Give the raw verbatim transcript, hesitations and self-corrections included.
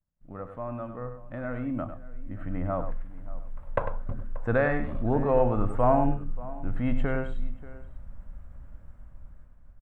with a phone number and our email if you need help. Today, we'll go over the phone, the features,